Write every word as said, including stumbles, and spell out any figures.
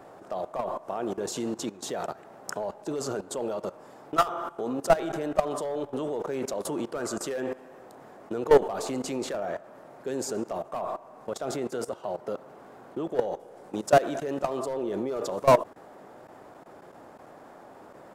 祷告，把你的心静下来。哦，这个是很重要的。那我们在一天当中，如果可以找出一段时间，能够把心静下来，跟神祷告，我相信这是好的。如果你在一天当中也没有找到